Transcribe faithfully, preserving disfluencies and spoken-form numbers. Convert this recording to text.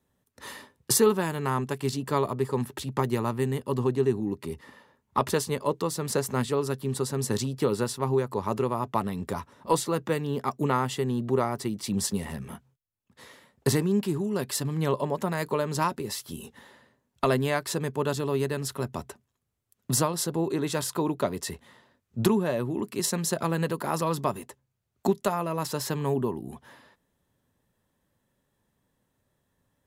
Sylvain nám taky říkal, abychom v případě laviny odhodili hůlky. A přesně o to jsem se snažil, zatímco jsem se řítil ze svahu jako hadrová panenka, oslepený a unášený burácejícím sněhem. Řemínky hůlek jsem měl omotané kolem zápěstí, ale nějak se mi podařilo jeden sklepat. Vzal sebou i lyžařskou rukavici. Druhé hůlky jsem se ale nedokázal zbavit. Kutálela se se mnou dolů.